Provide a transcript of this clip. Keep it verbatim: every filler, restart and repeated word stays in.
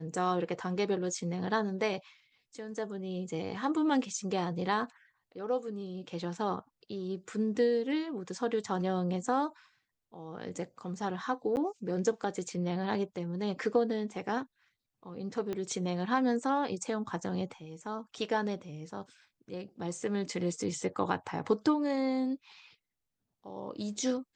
먼저 이렇게 단계별로 진행을 하는데 지원자분이 이제 한 분만 계신 게 아니라 여러 분이 계셔서 이분들을 모두 서류 전형해서 어 이제 검사를 하고 면접까지 진행을 하기 때문에 그거는 제가 어 인터뷰를 진행을 하면서 이 채용 과정에 대해서 기간에 대해서 예 말씀을 드릴 수 있을 것 같아요. 보통은 어 이 주